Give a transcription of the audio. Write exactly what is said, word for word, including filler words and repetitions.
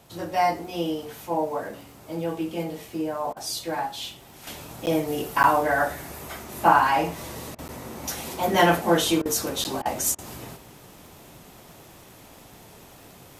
the bent knee forward, and you'll begin to feel a stretch in the outer thigh. And then, of course, you would switch legs.